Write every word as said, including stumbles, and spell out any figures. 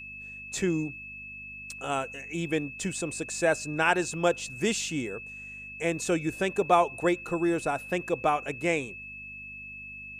to uh, even to some success, not as much this year. And so you think about great careers. I think about, again,